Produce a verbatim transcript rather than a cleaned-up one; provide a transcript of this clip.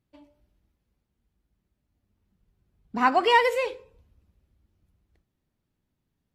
भागोगे आगे से?